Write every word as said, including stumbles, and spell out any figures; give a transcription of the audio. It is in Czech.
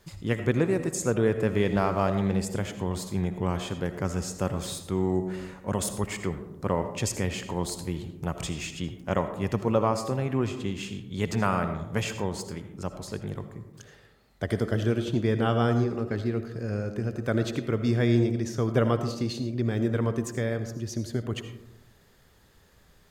Jak bedlivě teď sledujete vyjednávání ministra školství Mikuláše Beka ze Starostů o rozpočtu pro české školství na příští rok? Je to podle vás to nejdůležitější jednání ve školství za poslední roky? Tak je to každoroční vyjednávání, ono každý rok tyhle ty tanečky probíhají, někdy jsou dramatičtější, někdy méně dramatické. Myslím, že si musíme počkat.